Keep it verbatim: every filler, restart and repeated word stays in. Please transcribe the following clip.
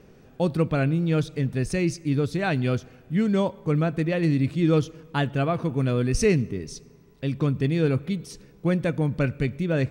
otro para niños entre seis y doce años y uno con materiales dirigidos al trabajo con adolescentes. El contenido de los kits cuenta con perspectiva de